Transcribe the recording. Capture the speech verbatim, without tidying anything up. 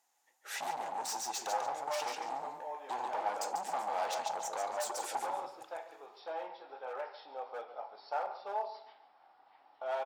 Vielmehr muss sie sich darauf beschränken, ihre bereits umfangreichen Aufgaben zu erfüllen.